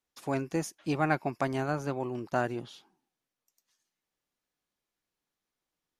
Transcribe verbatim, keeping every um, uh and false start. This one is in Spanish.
Las fuentes iban acompañadas de voluntarios.